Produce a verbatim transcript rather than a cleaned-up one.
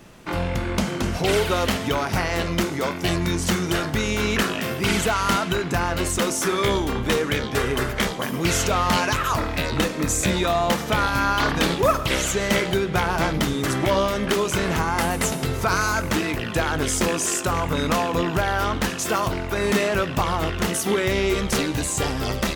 Hold up your hand, move your fingers to the beat. These are the dinosaurs, so very big. When we start out, let me see all five. Then whoop, say goodbye means one goes and hides. Five big dinosaurs stomping all around, stomping and a bop and swaying to the sound.